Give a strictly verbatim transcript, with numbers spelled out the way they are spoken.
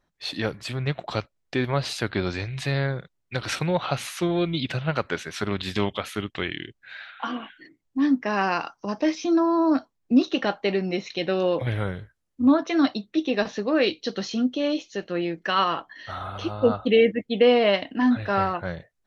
しいや、自分猫飼ってましたけど、全然、なんかその発想に至らなかったですね。それを自動化するという。あ、なんか、私のにひき飼ってるんですけど、はいはい。そのうちのいっぴきがすごいちょっと神経質というか、結構あ綺麗好きで、なあ、はいはいんか、はい。